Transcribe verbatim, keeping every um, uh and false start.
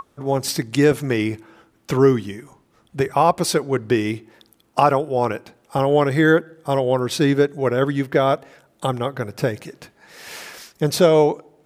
wants to give me through you. The opposite would be, I don't want it. I don't want to hear it. I don't want to receive it. Whatever you've got, I'm not going to take it. And so